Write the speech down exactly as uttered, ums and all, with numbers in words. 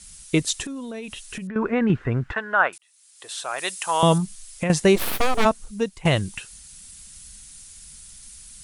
"It's too late to do anything tonight," decided Tom as they threw up the tent.